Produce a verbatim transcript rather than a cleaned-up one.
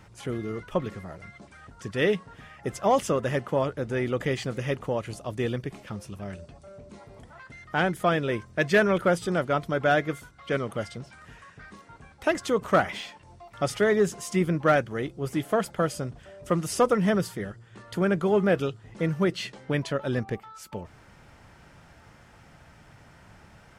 through the Republic of Ireland. Today, it's also the, headquarter, the location of the headquarters of the Olympic Council of Ireland. And finally, a general question. I've gone to my bag of general questions. Thanks to a crash, Australia's Stephen Bradbury was the first person from the Southern Hemisphere to win a gold medal in which Winter Olympic sport?